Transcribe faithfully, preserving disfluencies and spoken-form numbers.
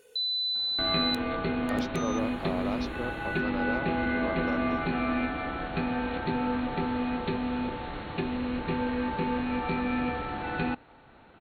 Es troba a Alaska, el Canadà i Groenlàndia.